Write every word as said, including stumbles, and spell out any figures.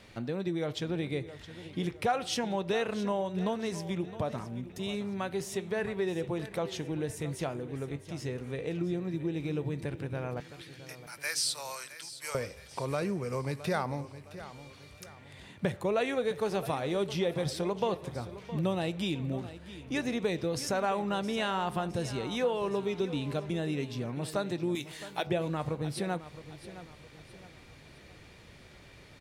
È uno di quei calciatori che il calcio moderno non ne sviluppa tanti, ma che se vai a rivedere poi il calcio è quello essenziale, quello che ti serve, e lui è uno di quelli che lo può interpretare alla eh, ma adesso il dubbio è, con la Juve lo mettiamo? Beh, con la Juve che cosa fai? Oggi hai perso Lobotka, non hai Gilmour. Io ti ripeto, sarà una mia fantasia. Io lo vedo lì in cabina di regia, nonostante lui abbia una propensione a...